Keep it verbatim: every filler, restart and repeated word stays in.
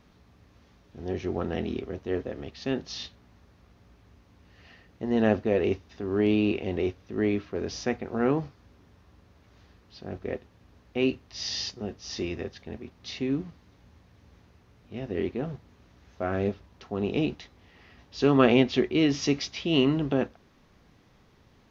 And there's your one ninety-eight right there. That makes sense. And then I've got a three and a three for the second row. So I've got eight. Let's see, that's going to be two. Yeah, there you go. five twenty-eight. So my answer is sixteen, but